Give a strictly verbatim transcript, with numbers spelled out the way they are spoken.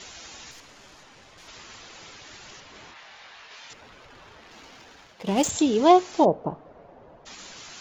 Красивая попа.